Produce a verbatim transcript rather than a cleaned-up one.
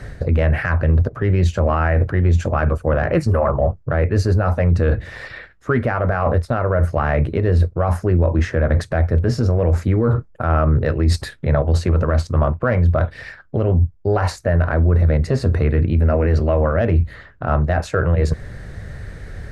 again, happened the previous July, the previous July before that. It's normal, right? This is nothing to freak out about. It's not a red flag. It is roughly what we should have expected. This is a little fewer, um, at least, you know, we'll see what the rest of the month brings, but a little less than I would have anticipated, even though it is low already. Um, that certainly isn't